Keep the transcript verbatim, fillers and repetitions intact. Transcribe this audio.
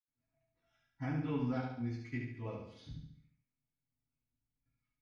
Handle that with kid gloves.